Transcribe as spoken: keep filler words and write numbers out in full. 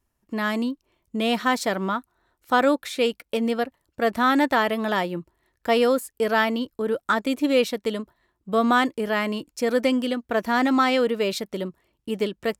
അദ്നാനി, നേഹ ശർമ, ഫറൂഖ് ഷെയ്ഖ് എന്നിവർ പ്രധാന താരങ്ങളായും കയോസ് ഇറാനി ഒരു അതിഥി വേഷത്തിലും ബൊമാൻ ഇറാനി ചെറുതെങ്കിലും പ്രധാനമായ ഒരു വേഷത്തിലും ഇതിൽ പ്രത്യക്ഷപ്പെട്ടു.